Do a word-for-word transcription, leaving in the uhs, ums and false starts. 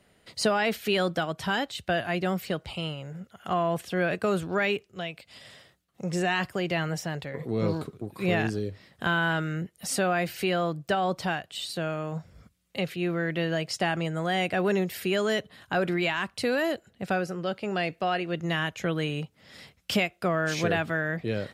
So I feel dull touch, but I don't feel pain all through. It goes right, like, exactly down the center. Well, crazy. Yeah. Um, so I feel dull touch. So if you were to, like, stab me in the leg, I wouldn't feel it. I would react to it. If I wasn't looking, my body would naturally kick or sure. whatever. Yeah.